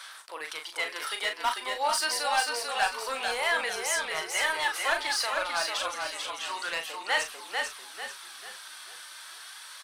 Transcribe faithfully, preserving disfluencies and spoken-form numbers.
Pour le capitaine de frégate Marc Moreau, ce sera donc la première, mais aussi la dernière fois qu'il se rendra les Champs-Élysées le jour de la fête.